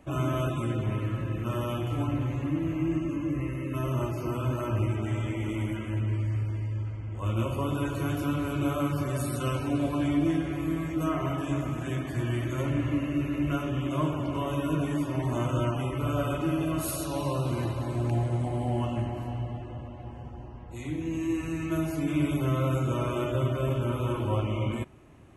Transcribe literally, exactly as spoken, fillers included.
ولقد كتبنا في الزبور من بعد الذكر أن الأرض يرثها عبادي الصالحون إن في هذا